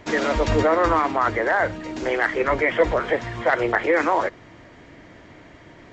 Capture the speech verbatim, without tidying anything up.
Que nosotros cruzados no vamos a quedar. Me imagino que eso, pues, o sea, me imagino no.